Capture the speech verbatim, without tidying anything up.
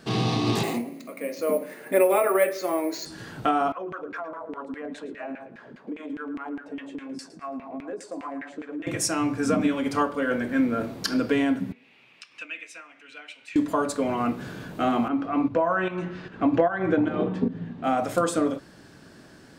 Okay, so in a lot of Red songs, uh, over the power chords, we actually add major minor tensions. Um, on this song, actually, to make it sound, because I'm the only guitar player in the in the in the band, to make it sound like there's actually two parts going on. Um, I'm I'm barring I'm barring the note, uh, the first note of the